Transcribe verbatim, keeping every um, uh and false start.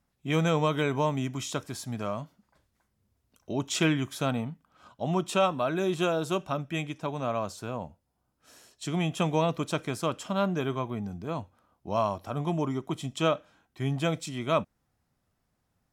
이혼의 음악 앨범 이 부 시작됐습니다. 오칠육사 님, 업무차 말레이시아에서 밤 비행기 타고 날아왔어요. 지금 인천공항 도착해서 천안 내려가고 있는데요. 와, 다른 건 모르겠고 진짜 된장찌개가